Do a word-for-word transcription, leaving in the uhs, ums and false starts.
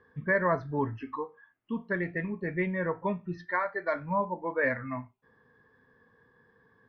Nell'impero asburgico tutte le tenute vennero confiscate dal nuovo governo.